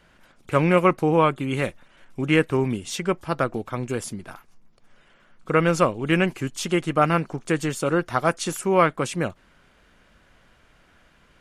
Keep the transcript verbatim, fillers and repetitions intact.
병력을 보호하기 위해 우리의 도움이 시급하다고 강조했습니다. 그러면서 우리는 규칙에 기반한 국제 질서를 다같이 수호할 것이며